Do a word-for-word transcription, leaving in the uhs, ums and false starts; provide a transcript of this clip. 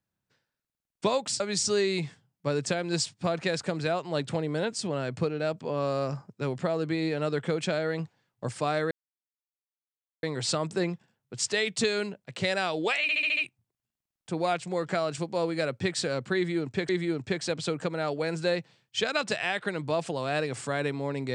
Folks, obviously, by the time this podcast comes out in like twenty minutes, when I put it up, uh, there will probably be another coach hiring or firing or something. But stay tuned. I cannot wait to watch more college football. We got a picks uh, preview and pick preview and picks episode coming out Wednesday. Shout out to Akron and Buffalo adding a Friday morning game.